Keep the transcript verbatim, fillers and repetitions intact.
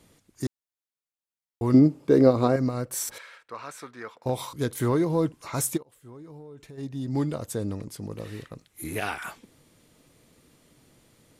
Und denger Heimat, da hast du dir auch jetzt vorgeholt, hast dir auch vorgeholt, hey, die Mundartsendungen zu moderieren. Ja.